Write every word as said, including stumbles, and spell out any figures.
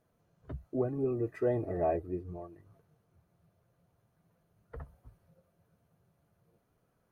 When will the train arrive this morning?